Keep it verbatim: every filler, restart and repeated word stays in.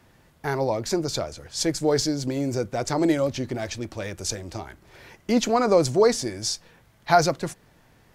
analog synthesizer. Six voices means that that's how many notes you can actually play at the same time. Each one of those voices has up to